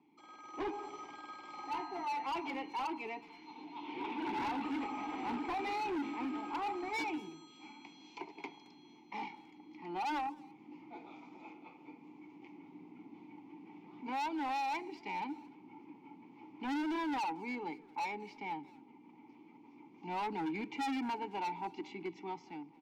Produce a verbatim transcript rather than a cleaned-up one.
That's all right. I'll get it. I'll get it. I'll get it. I'm coming. I'm coming. Hello? No, no, I understand. No, no, no, no, really. I understand. No, no, you tell your mother that I hope that she gets well soon.